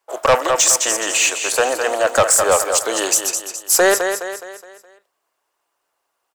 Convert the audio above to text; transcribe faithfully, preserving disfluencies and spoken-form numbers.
управленческие вещи. То есть они для меня как связаны, что есть цель,